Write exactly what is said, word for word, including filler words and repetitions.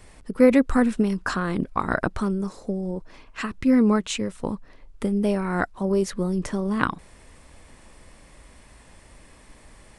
The greater part of mankind are, upon the whole, happier and more cheerful than they are always willing to allow.